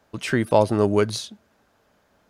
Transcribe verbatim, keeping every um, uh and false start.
tree falls in the woods